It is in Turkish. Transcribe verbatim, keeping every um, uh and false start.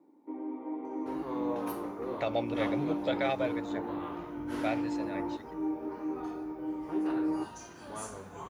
Tamamdır aga, mutlaka haber vereceğim. Ben de seni aynı şekilde.